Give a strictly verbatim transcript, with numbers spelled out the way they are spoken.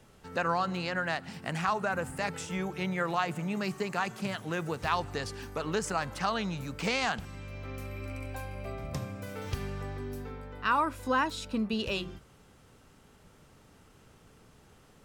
that are on the internet and how that affects you in your life. And you may think, I can't live without this. But listen, I'm telling you, you can. Our flesh can be a